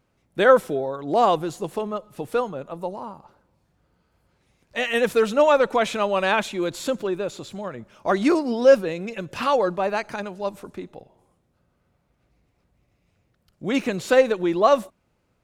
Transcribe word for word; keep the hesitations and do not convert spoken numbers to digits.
Therefore, love is the fulfillment of the law. And if there's no other question I want to ask you, it's simply this this morning. Are you living empowered by that kind of love for people? We can say that we love